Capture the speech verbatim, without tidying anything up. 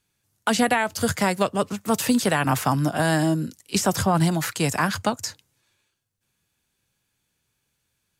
Als jij daarop terugkijkt, wat, wat, wat vind je daar nou van? Uh, is dat gewoon helemaal verkeerd aangepakt?